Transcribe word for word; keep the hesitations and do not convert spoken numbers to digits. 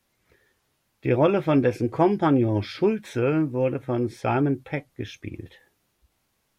Die Rolle von dessen Kompagnon Schulze wurde von Simon Pegg gespielt.